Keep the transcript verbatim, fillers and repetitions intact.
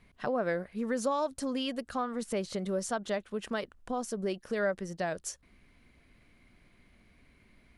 However, he resolved to lead the conversation to a subject which might possibly clear up his doubts.